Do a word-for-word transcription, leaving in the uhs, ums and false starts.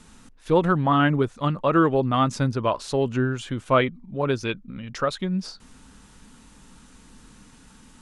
filled her mind with unutterable nonsense about soldiers who fight, what is it, Etruscans?